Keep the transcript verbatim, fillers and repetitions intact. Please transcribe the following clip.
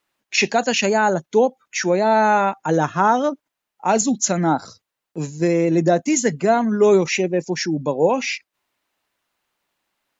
כשקטש היה על הטופ, כשהוא היה על ההר, אז הוא צנח. ולדעתי זה גם לא יושב איפשהו בראש.